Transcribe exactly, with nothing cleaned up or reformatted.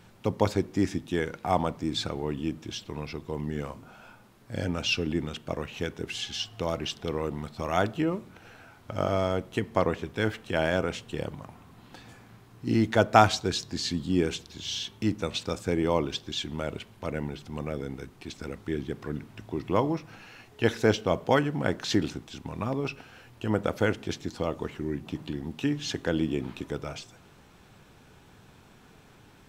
τοποθετήθηκε άμα τη εισαγωγή της στο νοσοκομείο ένας σωλήνας παροχέτευσης στο αριστερό ημιθωράκιο και παροχετεύτηκε αέρας και αίμα. Η κατάσταση της υγείας της ήταν σταθερή όλες τις ημέρες που παρέμεινε στη μονάδα εντατικής θεραπείας για προληπτικούς λόγους και χθες το απόγευμα εξήλθε της μονάδος και μεταφέρθηκε στη θωρακοχειρουργική κλινική σε καλή γενική κατάσταση.